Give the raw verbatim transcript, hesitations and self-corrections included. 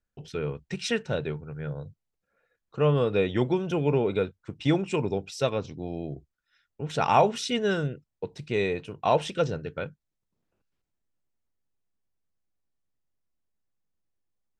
없어요. 택시를 타야 돼요, 그러면. 그러면 네, 요금적으로 그러니까 그 비용 적으로 너무 비싸가지고 혹시 아홉 시는 어떻게 좀 아홉 시까지 안 될까요?